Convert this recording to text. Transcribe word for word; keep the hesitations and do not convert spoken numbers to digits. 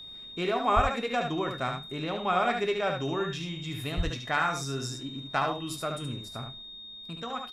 ele é o maior agregador, tá? Ele é o maior agregador de, de venda de casas e, e tal dos Estados Unidos, tá? Então aqui